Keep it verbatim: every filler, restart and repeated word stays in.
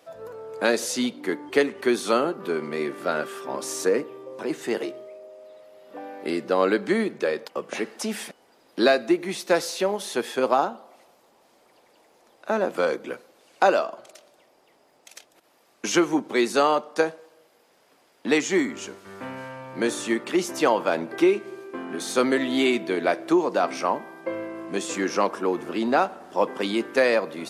ainsi que quelques-uns de mes vins français préférés. Et dans le but d'être objectif, la dégustation se fera à l'aveugle. Alors, je vous présente les juges. Monsieur Christian Vanquet, le sommelier de la Tour d'Argent, Monsieur Jean-Claude Vrina, propriétaire du